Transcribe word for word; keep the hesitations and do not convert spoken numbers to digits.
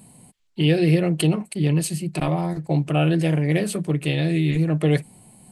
Y ellos dijeron que no, que yo necesitaba comprar el de regreso porque ellos dijeron, pero es